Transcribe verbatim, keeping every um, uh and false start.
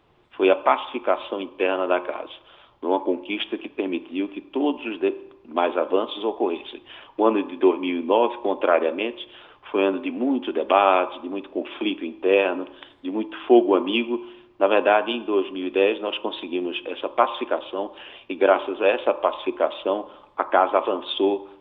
foi a pacificação interna da casa, numa conquista que permitiu que todos os demais avanços ocorressem. O ano de dois mil e nove, contrariamente, foi um ano de muito debate, de muito conflito interno, de muito fogo amigo. Na verdade, em dois mil e dez, nós conseguimos essa pacificação e, graças a essa pacificação, a casa avançou